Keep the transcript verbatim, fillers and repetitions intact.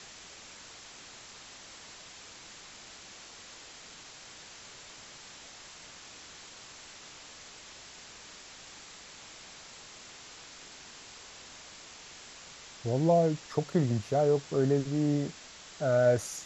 Vallahi çok ilginç ya. Yok öyle bir e,